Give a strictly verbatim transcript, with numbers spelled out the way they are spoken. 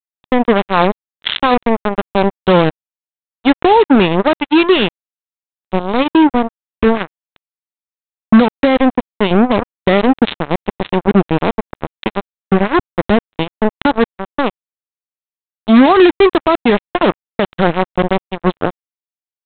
into the house, shouting from the front door. You called me. What did you need? The lady went black. Not daring to scream, not daring to shout because she wouldn't be able to, she just grabbed the bedpiece and covered her face. You only think about yourself, said her husband as he was